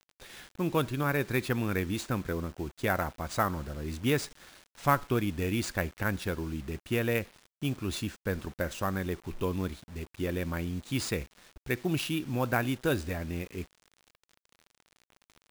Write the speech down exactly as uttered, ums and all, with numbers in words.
În continuare trecem în revistă împreună cu Chiara Pasano de la S B S factorii de risc ai cancerului de piele, inclusiv pentru persoanele cu tonuri de piele mai închise, precum și modalități de a ne